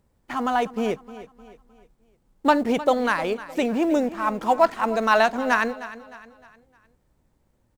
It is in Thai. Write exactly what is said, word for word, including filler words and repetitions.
ทำอะไรผิดมันผิดตรงไหนสิ่งที่มึงทำเขาก็ทำกันมาแล้วทั้งนั้น